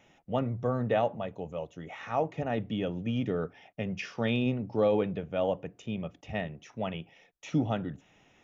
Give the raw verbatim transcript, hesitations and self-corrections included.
one burned out Michael Veltri. How can I be a leader and train, grow, and develop a team of ten, twenty, two hundred,